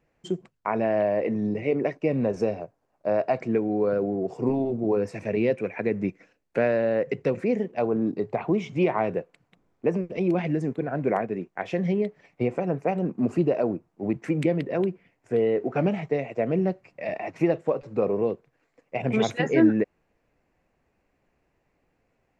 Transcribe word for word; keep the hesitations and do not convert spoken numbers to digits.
على اللي هي من الاخر كده النزاهه، آه، اكل و- وخروج وسفريات والحاجات دي. فالتوفير او التحويش دي عاده، لازم اي واحد لازم يكون عنده العاده دي، عشان هي هي فعلا فعلا مفيده قوي وبتفيد جامد قوي. في وكمان هت- هتعمل لك، آه، هتفيدك في وقت الضرورات. احنا مش ومش عارفين لازم ال...